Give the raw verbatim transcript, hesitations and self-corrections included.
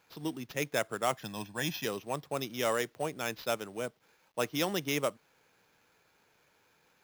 absolutely take that production, those ratios, one twenty E R A, point nine seven whip. Like, he only gave up